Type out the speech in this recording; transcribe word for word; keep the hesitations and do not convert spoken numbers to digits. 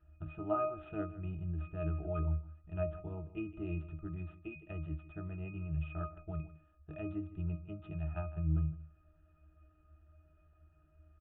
The saliva served me in the stead of oil, and I toiled eight days to produce eight edges terminating in a sharp point, the edges being an inch and a half in length.